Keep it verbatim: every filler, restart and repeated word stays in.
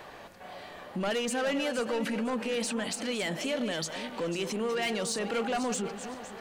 María Isabel Nieto confirmó que es una estrella en ciernes. Con diecinueve años se proclamó su